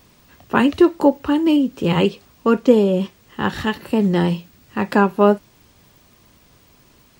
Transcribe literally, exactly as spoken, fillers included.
Faint o gwpaneidiau o de a chacennau a gafodd